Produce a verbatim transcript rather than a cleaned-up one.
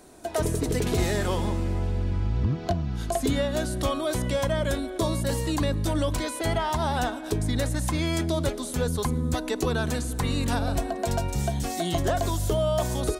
Si te quiero, si esto no es querer, entonces dime tú lo que será. Si necesito de tus besos pa' que pueda respirar y de tus ojos